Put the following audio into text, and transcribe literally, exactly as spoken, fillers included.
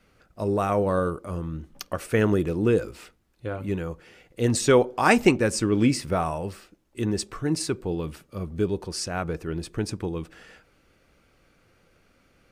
allow our um, our family to live. Yeah. You know, and so I think that's the release valve in this principle of, of biblical Sabbath, or in this principle of